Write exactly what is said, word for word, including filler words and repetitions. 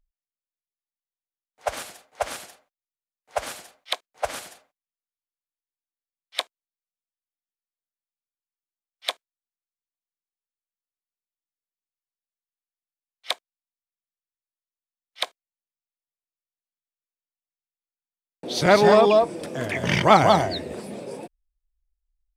Saddle, Saddle up, up and ride.